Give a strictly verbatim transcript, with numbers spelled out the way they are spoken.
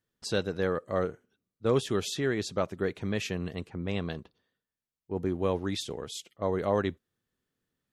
said that there are those who are serious about the Great Commission and commandment will be well resourced. Are we already